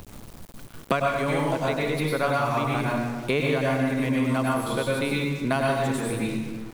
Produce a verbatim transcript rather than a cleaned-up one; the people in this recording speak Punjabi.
ਪਰ ਕਿਉਂ ਅਤੇ ਕਿਸ ਤਰ੍ਹਾਂ ਹਾਵੀ ਹਨ ਇਹ ਜਾਣਨ ਦੀ ਮੈਨੂੰ ਨਾ ਫੁਰਸਤ ਸੀ ਨਾ ਦਿਲਚਸਪੀ।